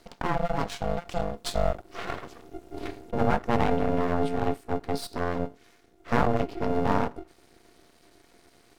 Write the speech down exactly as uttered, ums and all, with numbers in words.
I was actually looking to have the work that I do now is really focused on how we can uh,